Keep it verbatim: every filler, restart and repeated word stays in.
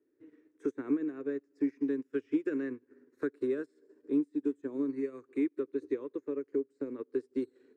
Zusammenarbeit zwischen den verschiedenen Verkehrsinstitutionen hier auch gibt, ob das die Autofahrerclubs sind, ob das die